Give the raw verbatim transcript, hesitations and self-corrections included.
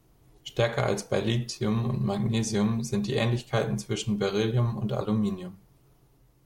Stärker als bei Lithium und Magnesium sind die Ähnlichkeiten zwischen Beryllium und Aluminium.